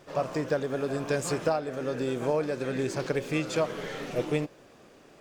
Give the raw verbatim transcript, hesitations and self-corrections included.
Partite a livello di intensità, a livello di voglia, a livello di sacrificio e quindi